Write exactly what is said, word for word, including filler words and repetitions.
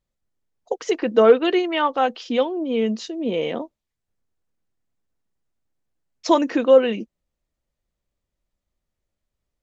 혹시 그 널그리며가 기억 니은 춤이에요? 저는 그거를